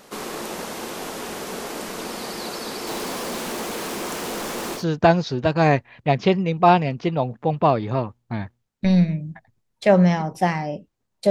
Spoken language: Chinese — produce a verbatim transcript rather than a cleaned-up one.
是当时大概两千零八年金融风暴以后，嗯嗯，就没有再。